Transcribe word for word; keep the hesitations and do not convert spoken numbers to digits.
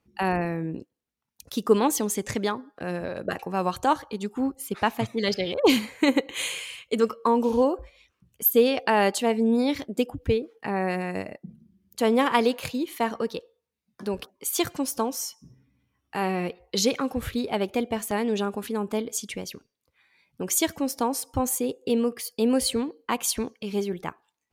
euh, qui commence et on sait très bien euh, bah, qu'on va avoir tort et du coup, c'est pas facile à gérer. Et donc, en gros, c'est euh, tu vas venir découper, euh, tu vas venir à l'écrit faire OK. Donc, circonstance, euh, j'ai un conflit avec telle personne ou j'ai un conflit dans telle situation. Donc, circonstance, pensée, émo- émotion, action et résultat.